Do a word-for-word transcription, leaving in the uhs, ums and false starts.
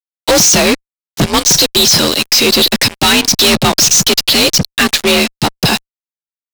Also, the Monster Beetle included a combined gearbox skid plate and rear bumper.